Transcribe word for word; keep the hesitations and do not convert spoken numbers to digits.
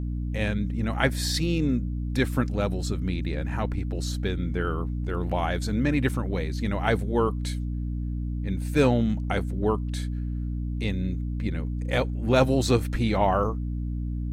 And, you know, I've seen different levels of media and how people spend their their lives in many different ways. You know, I've worked in film, I've worked in, you know, levels of P R,